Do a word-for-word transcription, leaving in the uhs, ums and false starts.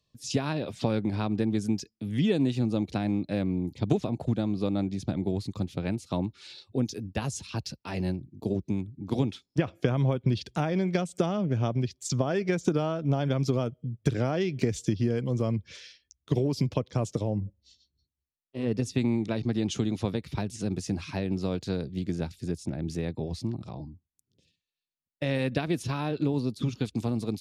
Spezialfolgen haben, denn wir sind wieder nicht in unserem kleinen ähm, Kabuff am Kudamm, sondern diesmal im großen Konferenzraum. Und das hat einen guten Grund. Ja, wir haben heute nicht einen Gast da, wir haben nicht zwei Gäste da, nein, wir haben sogar drei Gäste hier in unserem großen Podcastraum. Äh, deswegen gleich mal die Entschuldigung vorweg, falls es ein bisschen hallen sollte. Wie gesagt, wir sitzen in einem sehr großen Raum. Äh, da wir zahllose Zuschriften von unseren